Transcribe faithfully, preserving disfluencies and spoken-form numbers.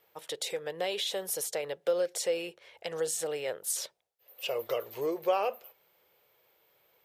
of determination, sustainability, and resilience. So we've got rhubarb,